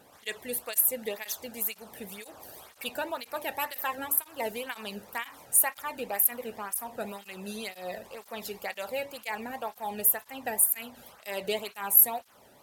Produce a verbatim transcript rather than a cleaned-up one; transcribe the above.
le plus possible de rajouter des égouts pluviaux. Puis comme on n'est pas capable de faire l'ensemble de la ville en même temps, ça prend des bassins de rétention comme on a mis euh, au coin de Gilles Cadorette également. Donc, on a certains bassins euh, de rétention